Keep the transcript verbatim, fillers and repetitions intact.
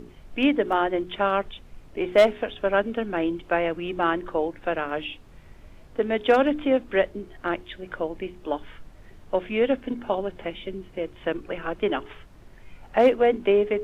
be the man in charge, but his efforts were undermined by a wee man called Farage. The majority of Britain actually called his bluff. Of European politicians, they had simply had enough. Out went David